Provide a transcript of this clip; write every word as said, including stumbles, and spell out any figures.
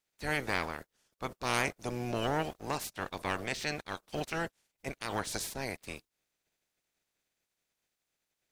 daring valor, but by the moral luster of our mission, our culture, and our society.